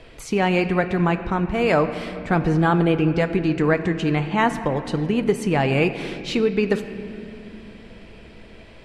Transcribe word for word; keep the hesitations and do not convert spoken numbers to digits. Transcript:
C I A Director Mike Pompeo. Trump is nominating Deputy Director Gina Haspel to lead the C I A. She would be the